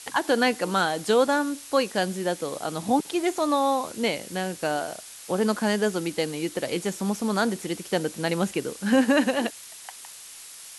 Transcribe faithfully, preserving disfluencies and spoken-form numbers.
あとなんかまあ冗談っぽい感じだと、あの本気でそのね、なんか俺の金だぞみたいなの言ったら、え、じゃあそもそもなんで連れてきたんだってなりますけど。